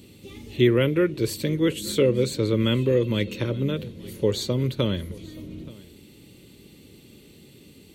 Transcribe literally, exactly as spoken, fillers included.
He rendered distinguished service as a member of my cabinet for some time.